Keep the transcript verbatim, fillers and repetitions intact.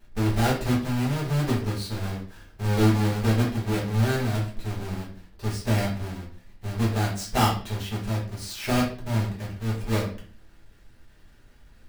but without taking any heed of this, uh, the lady endeavored to get near enough to, uh, to stab him, and did not stop till she felt the sharp point at her throat.